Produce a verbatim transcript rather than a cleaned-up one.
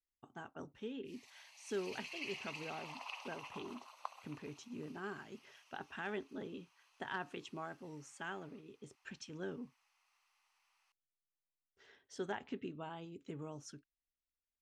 that well paid. So I think they probably are well paid compared to you and I, but apparently the average Marvel salary is pretty low. So that could be why they were also